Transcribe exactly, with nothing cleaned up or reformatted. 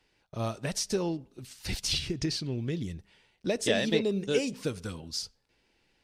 Uh, that's still fifty additional million. Let's yeah, say even an the, eighth of those.